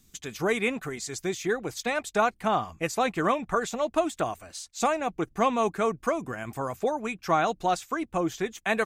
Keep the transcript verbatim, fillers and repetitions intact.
Its rate increases this year with Stamps dot com. It's like your own personal post office. Sign up with promo code PROGRAM for a four-week trial plus free postage and a